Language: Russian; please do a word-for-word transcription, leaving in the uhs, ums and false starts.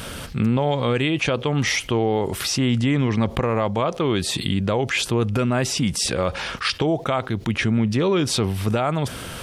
Но речь о том, что все идеи нужно прорабатывать и до общества доносить, что, как и почему делается, в данном